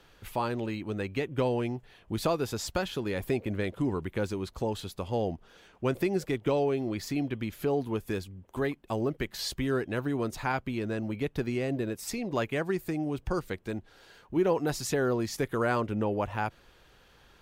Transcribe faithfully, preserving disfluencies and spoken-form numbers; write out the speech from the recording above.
finally, when they get going, we saw this especially, I think, in Vancouver because it was closest to home. When things get going, we seem to be filled with this great Olympic spirit and everyone's happy, and then we get to the end and it seemed like everything was perfect, and we don't necessarily stick around to know what happened.